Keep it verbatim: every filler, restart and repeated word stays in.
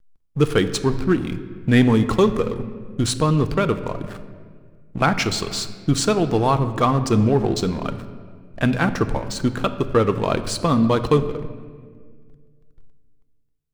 The Fates were three, namely Clotho, who spun the thread of life, Lachesis, who settled the lot of gods and mortals in life, and Atropos, who cut the thread of life spun by Clotho.